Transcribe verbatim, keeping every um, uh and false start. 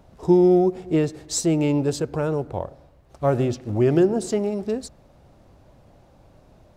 Who is singing the soprano part? Are these women singing this?